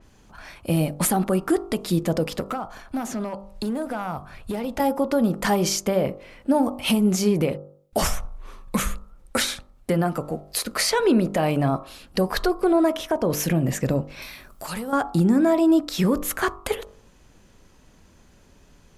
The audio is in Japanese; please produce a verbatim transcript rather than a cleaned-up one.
えー、お散歩行くって聞いた時とか、まあその犬がやりたいことに対しての返事で、オフ、オフ、オフってなんかこう、ちょっとくしゃみみたいな独特の鳴き方をするんですけど、これは犬なりに気を使ってるっ